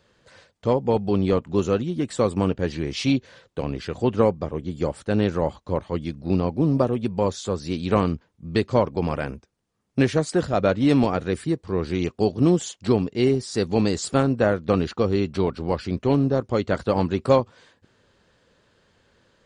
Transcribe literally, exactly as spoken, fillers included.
تا با بنیادگذاری یک سازمان پژوهشی دانش خود را برای یافتن راهکارهای گوناگون برای بازسازی ایران به کار گمارند. نشست خبری معرفی پروژه ققنوس جمعه سوم اسفند در دانشگاه جورج واشنگتن در پایتخت آمریکا